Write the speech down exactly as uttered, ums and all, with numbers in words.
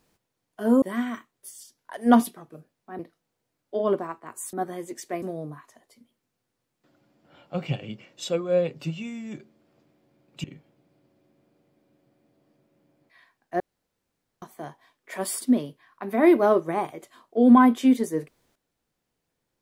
Oh, that's not a problem. I'm all about that. Mother has explained all matter to me. Okay, so uh, do you... Do you... Oh, Arthur, trust me, I'm very well read. All my tutors have...